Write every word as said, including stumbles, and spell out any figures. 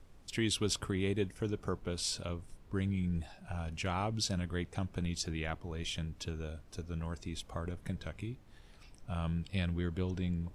Industries was created for the purpose of bringing uh, jobs and a great company to the Appalachian, to the to the northeast part of Kentucky, um, and we're building